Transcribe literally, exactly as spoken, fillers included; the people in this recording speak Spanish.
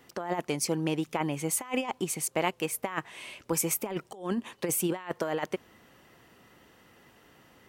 toda la atención médica necesaria y se espera que esta, pues este halcón reciba toda la atención